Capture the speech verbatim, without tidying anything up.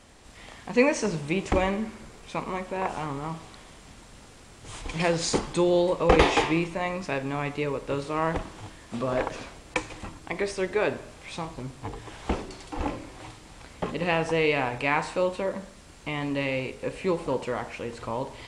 I think this is V-twin, something like that, I don't know. It has dual O H V things, I have no idea what those are, but I guess they're good for something. It has a uh, gas filter and a, a fuel filter, actually it's called.